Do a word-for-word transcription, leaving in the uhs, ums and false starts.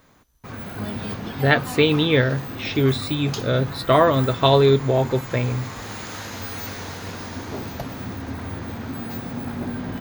That same year, she received a star on the Hollywood Walk of Fame.